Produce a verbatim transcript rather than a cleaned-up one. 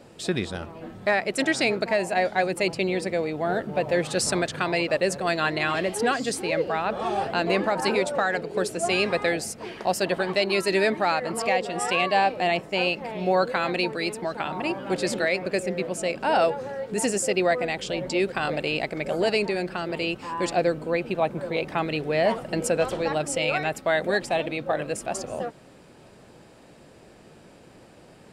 cities now. Uh, it's interesting because I, I would say ten years ago we weren't, but there's just so much comedy that is going on now. And it's not just the improv. Um, the improv is a huge part of, of course, the scene, but there's also different venues that do improv and sketch and stand-up. And I think more comedy breeds more comedy, which is great because then people say, oh, this is a city where I can actually do comedy. I can make a living doing comedy. There's other great people I can create comedy with. And so that's what we love seeing. And that's why we're excited to be a part of this festival.